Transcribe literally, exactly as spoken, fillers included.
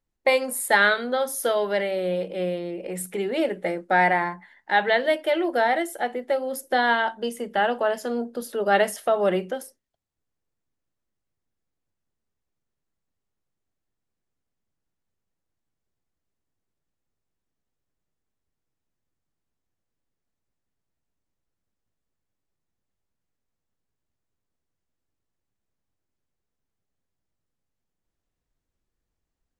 pensando sobre eh, escribirte para hablar de qué lugares a ti te gusta visitar o cuáles son tus lugares favoritos.